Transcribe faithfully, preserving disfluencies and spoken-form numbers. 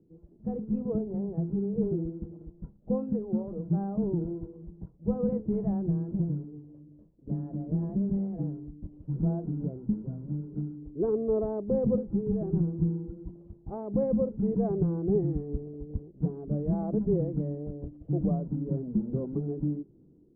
Karkibo nyanga dire kombe woro kao gwawre siranane jara yare mera babi yanjani lanra bebur siranane a bebur siranane jara yare bege ugwabi yandindo mangadi